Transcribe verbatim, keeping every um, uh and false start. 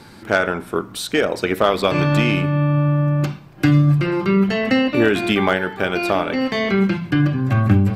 pattern for scales. Like if I was on the D, here's D minor pentatonic.